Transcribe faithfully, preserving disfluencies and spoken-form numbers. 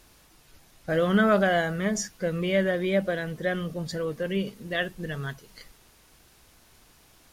Però una vegada més canvia de via per entrar en un conservatori d'art dramàtic.